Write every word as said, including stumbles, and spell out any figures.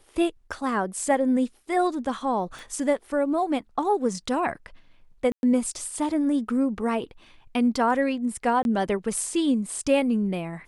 thick cloud suddenly filled the hall so that for a moment all was dark. Then the mist suddenly grew bright, and Dotterine's godmother was seen standing there.